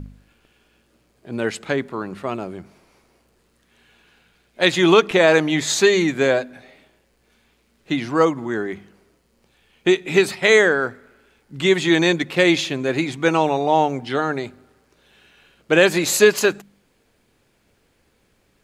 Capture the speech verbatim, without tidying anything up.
And there's paper in front of him. As you look at him, you see that he's road weary. His hair gives you an indication that he's been on a long journey. But as he sits at